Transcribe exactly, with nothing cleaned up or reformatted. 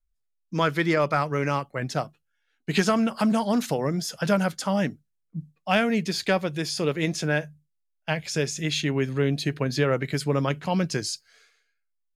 my video about Rune Arc went up, because I'm not, I'm not on forums. I don't have time. I only discovered this sort of internet access issue with Rune two point oh because one of my commenters